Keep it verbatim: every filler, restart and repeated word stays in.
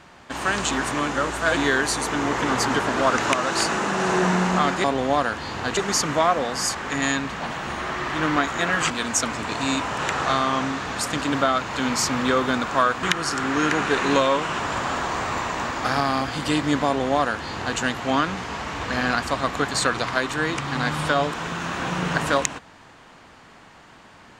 My friend G, I've known him for years. He's been working on some different water products. Uh, get a bottle of water. I give me some bottles, and you know, my energy, getting something to eat. Um, I was thinking about doing some yoga in the park. He was a little bit low. Uh, he gave me a bottle of water. I drank one, and I felt how quick it started to hydrate, and I felt, I felt